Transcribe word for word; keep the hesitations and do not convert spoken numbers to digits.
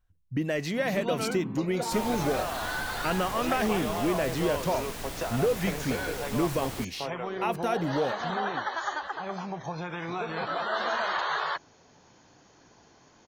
be Nigeria head of state during civil war. And now under him, we Nigeria talk, no victory, no vanquish. After the war,